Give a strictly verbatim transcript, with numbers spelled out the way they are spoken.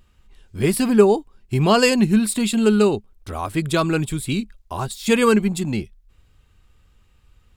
వేసవిలో Himalayan hill స్టేషన్లలో traffic జామ్లను చూసి ఆశ్చర్యమనిపించింది.